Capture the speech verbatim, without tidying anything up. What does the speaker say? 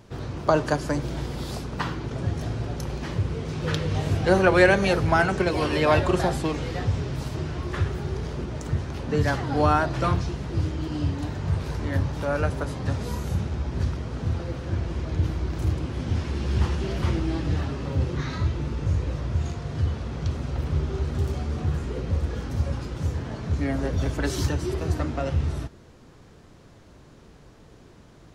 Para el café. Yo se lo voy a dar a mi hermano que le, le lleva al Cruz Azul de Irapuato. Miren, todas las tacitas. Miren, de, de fresitas, estas están padres.